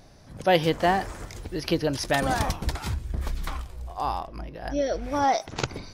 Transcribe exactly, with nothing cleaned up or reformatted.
If I hit that, this kid's gonna spam me. Oh my god. Yeah, what?